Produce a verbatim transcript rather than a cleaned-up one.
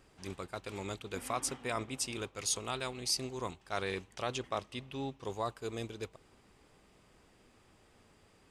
din păcate, în momentul de față, pe ambițiile personale a unui singur om, care trage partidul, provoacă membrii de partid.